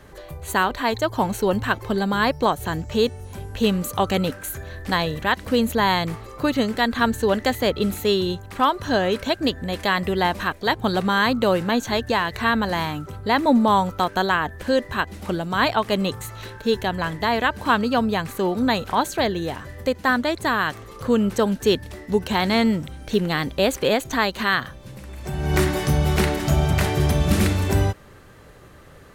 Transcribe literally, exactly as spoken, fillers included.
สาวไทยเจ้าของสวนผักผลไม้ปลอดสารพิษ Pims Organics ในรัฐควีนสแลนด์คุยถึงการทำสวนเกษตรอินทรีย์พร้อมเผยเทคนิคในการดูแลผักและผลไม้โดยไม่ใช้ยาฆ่าแมลงและมุมมองต่อตลาดพืชผักผลไม้ออร์แกนิกส์ที่กำลังได้รับความนิยมอย่างสูงในออสเตรเลียติดตามได้จากคุณจงจิตบุคแคนนทีมงาน เอส บี เอส ไทยค่ะ